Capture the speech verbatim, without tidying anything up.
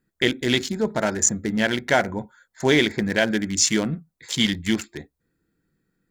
El elegido para desempeñar el cargo fue el general de división Gil Yuste.